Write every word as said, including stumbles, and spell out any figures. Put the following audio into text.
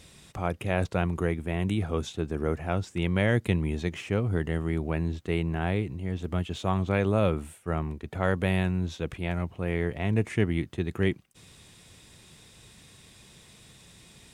Podcast. I'm Greg Vandy, host of The Roadhouse, the American music show, heard every Wednesday night. And here's a bunch of songs I love from guitar bands, a piano player, and a tribute to the great